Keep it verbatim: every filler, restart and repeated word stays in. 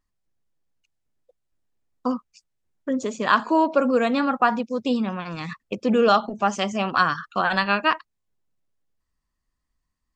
Oh, Pancasila. Aku perguruannya Merpati Putih namanya. Itu dulu aku pas S M A. Kalau anak kakak,